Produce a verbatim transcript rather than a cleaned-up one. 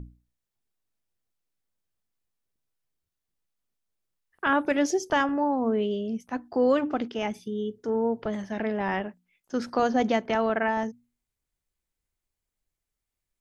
Ah, pero eso está muy, está cool porque así tú puedes arreglar tus cosas, ya te ahorras.